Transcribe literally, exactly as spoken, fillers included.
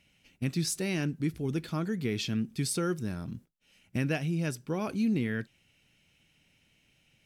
and to stand before the congregation to serve them, and that he has brought you near